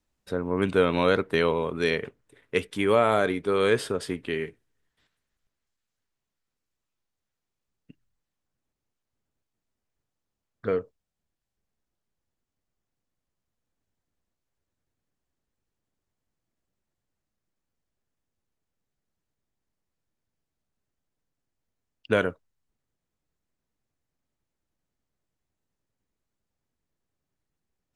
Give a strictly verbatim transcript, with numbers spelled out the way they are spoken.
O sea, el momento de moverte o de esquivar y todo eso, así que claro. Claro.